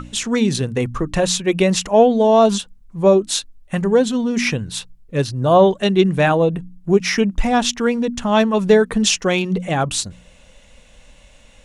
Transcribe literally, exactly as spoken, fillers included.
For this reason, they protested against all laws, votes, and resolutions as null and invalid, which should pass during the time of their constrained absence.